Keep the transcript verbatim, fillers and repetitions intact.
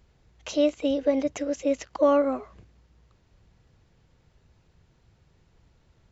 Casey went to see Squirrel.